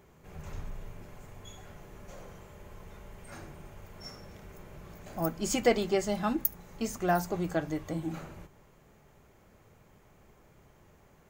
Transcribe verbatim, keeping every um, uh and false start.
और इसी तरीके से हम इस ग्लास को भी कर देते हैं।